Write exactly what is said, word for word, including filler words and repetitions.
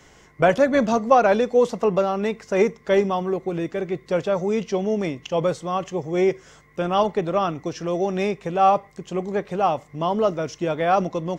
बैठक में भगवा रैली को सफल बनाने सहित कई मामलों को लेकर के चर्चा हुई। चोमू में चौबीस मार्च को हुए तनाव के दौरान कुछ लोगों ने खिलाफ कुछ लोगों के खिलाफ मामला दर्ज किया गया। मुकदमों